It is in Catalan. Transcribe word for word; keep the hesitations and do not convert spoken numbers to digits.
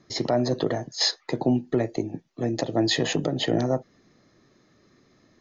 Participants aturats que completin la intervenció subvencionada